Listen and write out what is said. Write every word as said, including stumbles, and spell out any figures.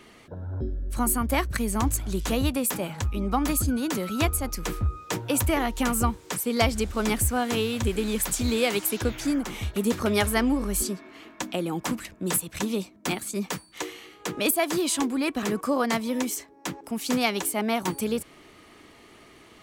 France Inter présente Les Cahiers d'Esther, une bande dessinée de Riyad Satouf. Esther a quinze ans, c'est l'âge des premières soirées, des délires stylés avec ses copines et des premières amours aussi. Elle est en couple, mais c'est privé, merci. Mais sa vie est chamboulée par le coronavirus. Confinée avec sa mère en télé...